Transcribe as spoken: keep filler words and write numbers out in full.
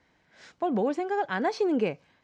뭘 먹을 생각을 안 하시는 게